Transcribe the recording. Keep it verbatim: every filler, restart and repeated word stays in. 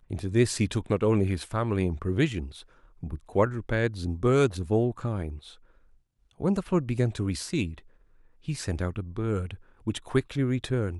Into this he took not only his family and provisions, but quadrupeds and birds of all kinds. When the flood began to recede, he sent out a bird, which quickly returned,